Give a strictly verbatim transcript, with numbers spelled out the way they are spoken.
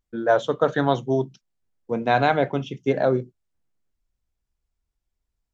السكر فيه مظبوط، والنعناع ما يكونش كتير قوي.